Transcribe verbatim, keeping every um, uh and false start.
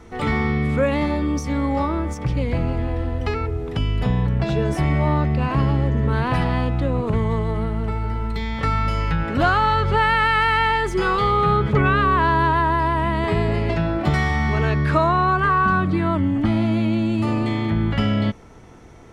Friends who once cared just walk out my door. Love has no pride when I call out your name.